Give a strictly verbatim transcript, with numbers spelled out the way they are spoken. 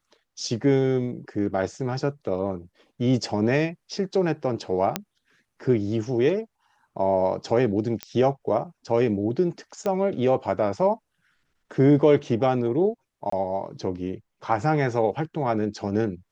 지금 그 말씀하셨던 이전에 실존했던 저와 그 이후에 어, 저의 모든 기억과 저의 모든 특성을 이어받아서 그걸 기반으로 어, 저기 가상에서 활동하는 저는